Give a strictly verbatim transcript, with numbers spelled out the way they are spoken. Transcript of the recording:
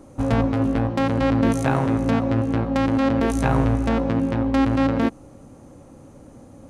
Down, down, down.